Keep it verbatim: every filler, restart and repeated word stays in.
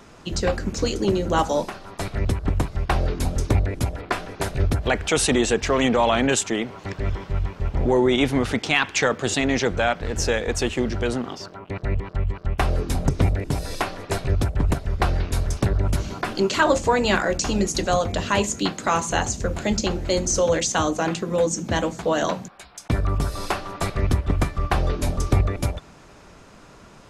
to a completely new level. Electricity is a trillion dollar industry where we, even if we capture a percentage of that, it's a, it's a huge business. In California, our team has developed a high-speed process for printing thin solar cells onto rolls of metal foil.